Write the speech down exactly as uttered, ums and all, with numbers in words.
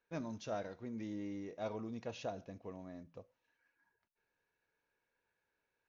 E non c'era, quindi ero l'unica scelta in quel momento.